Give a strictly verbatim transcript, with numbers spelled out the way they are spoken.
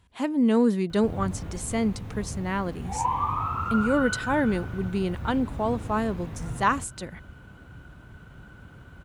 Heaven knows we don't want to descend to personalities, and your retirement would be an unqualifiable disaster.